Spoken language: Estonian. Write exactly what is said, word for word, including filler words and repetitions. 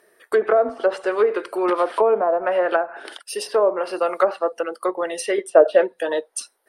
Kui prantslaste võidud kuuluvad kolmele mehele, siis soomlased on kasvatanud koguni seitse tšempionit.